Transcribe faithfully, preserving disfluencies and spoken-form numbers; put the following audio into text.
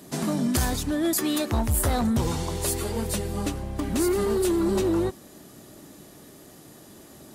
Je me suis renfermée.